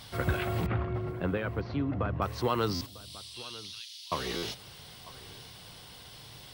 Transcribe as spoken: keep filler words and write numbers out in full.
Africa, and they are pursued by Botswana's, by Botswana's warriors.